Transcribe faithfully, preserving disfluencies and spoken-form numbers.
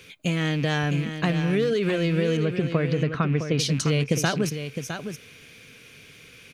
And, um, and I'm um, really, really, really, really looking forward to the conversation today because that was, because that was